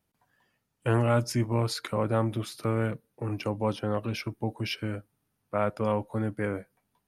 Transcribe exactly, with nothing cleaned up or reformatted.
انقدر زیباست که آدم دوست داره اونجا باجناقشو بکشه بعد رها کنه بره.